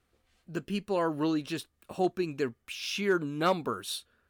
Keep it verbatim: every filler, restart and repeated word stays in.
the people are really just hoping their sheer numbers